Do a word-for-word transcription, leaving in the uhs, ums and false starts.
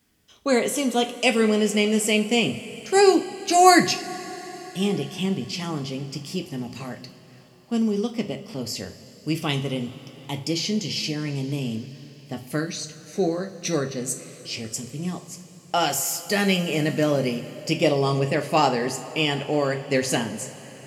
where it seems like everyone is named the same thing. True, George! And it can be challenging to keep them apart. When we look a bit closer, we find that in addition to sharing a name, the first four Georges shared something else. A stunning inability to get along with their fathers and or their sons.